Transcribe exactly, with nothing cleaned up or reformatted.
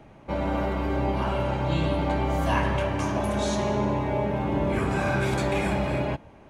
I need that prophecy. You'll have to kill me.